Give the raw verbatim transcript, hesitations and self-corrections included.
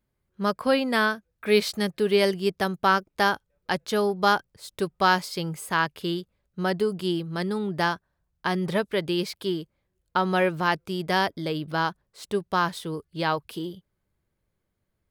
ꯃꯈꯣꯏꯅ ꯀ꯭ꯔꯤꯁꯅ ꯇꯨꯔꯦꯜꯒꯤ ꯇꯝꯄꯥꯛꯇ ꯑꯆꯧꯕ ꯁ꯭ꯇꯨꯄꯁꯤꯡ ꯁꯥꯈꯤ, ꯃꯗꯨꯒꯤ ꯃꯅꯨꯡꯗ ꯑꯟꯙ꯭ꯔ ꯄ꯭ꯔꯗꯦꯁꯀꯤ ꯑꯃꯔꯚꯇꯤꯗ ꯂꯩꯕ ꯁ꯭ꯇꯨꯄꯁꯨ ꯌꯥꯎꯈꯤ꯫